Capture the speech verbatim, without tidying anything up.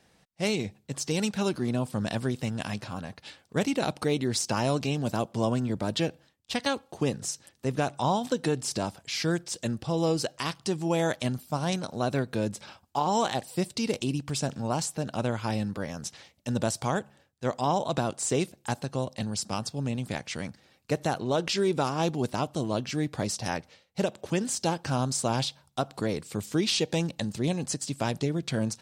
Hey, it's Danny Pellegrino from Everything Iconic. ¿Ready to upgrade your style game without blowing your budget? Check out Quince. They've got all the good stuff, shirts and polos, activewear, and fine leather goods, all at fifty to eighty percent less than other high-end brands. And the best part? They're all about safe, ethical, and responsible manufacturing. Get that luxury vibe without the luxury price tag. Hit up quince.com slash upgrade for free shipping and three sixty-five day returns